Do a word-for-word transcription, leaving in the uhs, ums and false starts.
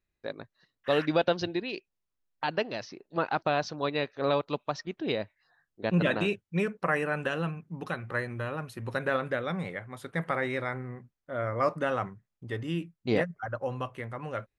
Nah, kalau di Batam sendiri ada nggak sih? Apa semuanya ke laut lepas gitu ya? Nggak tenang. Jadi ini perairan dalam, bukan perairan dalam sih, bukan dalam-dalamnya ya. Maksudnya perairan uh, laut dalam. Jadi yeah. dia ada ombak yang kamu nggak